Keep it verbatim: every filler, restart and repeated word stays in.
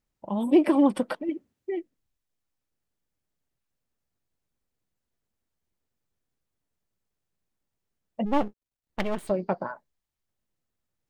青鴨とか言って。な、あります、そういうパターン。